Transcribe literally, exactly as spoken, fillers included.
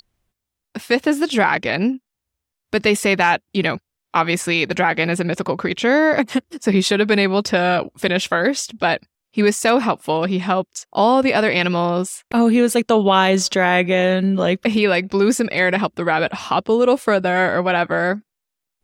Fifth is the dragon, but they say that, you know, obviously the dragon is a mythical creature, so he should have been able to finish first, but he was so helpful. He helped all the other animals. Oh, he was like the wise dragon. Like he like blew some air to help the rabbit hop a little further or whatever.